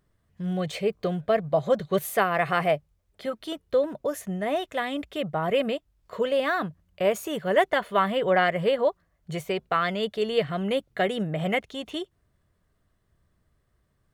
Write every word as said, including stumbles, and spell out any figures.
मुझे तुम पर बहुत गुस्सा आ रहा है क्योंकि तुम उस नए क्लाइंट के बारे में खुलेआम ऐसी गलत अफवाहें उड़ा रहे हो जिसे पाने के लिए हमने कड़ी मेहनत की थी।